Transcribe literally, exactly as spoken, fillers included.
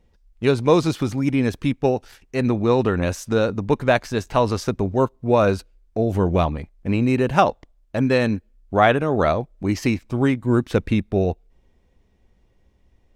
You know, as Moses was leading his people in the wilderness, the, the book of Exodus tells us that the work was overwhelming and he needed help. And then right in a row, we see three groups of people